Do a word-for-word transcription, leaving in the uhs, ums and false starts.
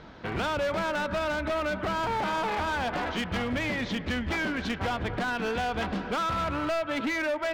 Lordy, well, I thought I'm gonna cry. She do me, she do you, she got the kind of loving God love to hear her when